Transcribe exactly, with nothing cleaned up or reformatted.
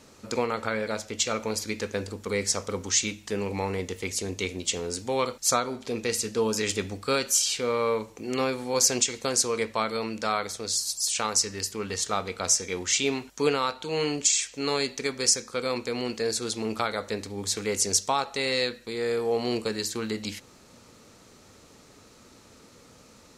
Drona, care era special construită pentru proiect, s-a prăbușit în urma unei defecțiuni tehnice în zbor. S-a rupt în peste douăzeci de bucăți. Noi o să încercăm să o reparăm, dar sunt șanse destul de slabe ca să reușim. Până atunci, noi trebuie să cărăm pe munte în sus mâncarea pentru ursuleți în spate. E o muncă destul de dificilă.